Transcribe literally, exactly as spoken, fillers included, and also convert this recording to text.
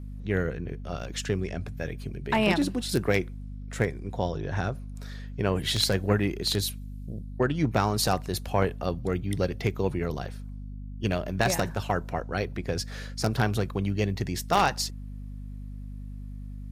you're an uh, extremely empathetic human being, I which am. is which is a great trait and quality to have. You know, it's just like where do you, it's just where do you balance out this part of where you let it take over your life? You know, and that's yeah. like the hard part, right? Because sometimes, like when you get into these thoughts,